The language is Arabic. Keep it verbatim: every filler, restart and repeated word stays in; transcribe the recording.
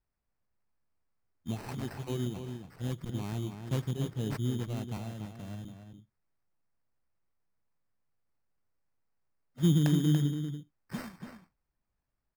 محمد كل فاكر معانا فاكر انت يا زميلي بقى تعالى تعالى